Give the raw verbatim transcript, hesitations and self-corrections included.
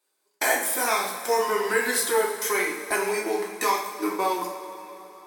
And fast former minister of trade, and we will be talking about